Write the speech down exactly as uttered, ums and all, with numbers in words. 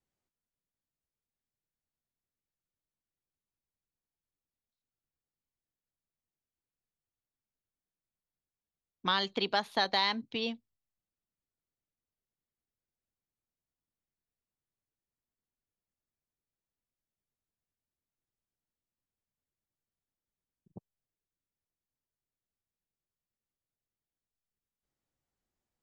Ma altri passatempi?